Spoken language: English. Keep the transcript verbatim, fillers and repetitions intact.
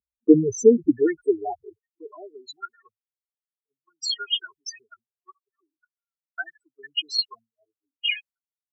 When they say to drink the water, but always went from it. And when he stretched out his hand, took the food, back the branches sprang out of reach.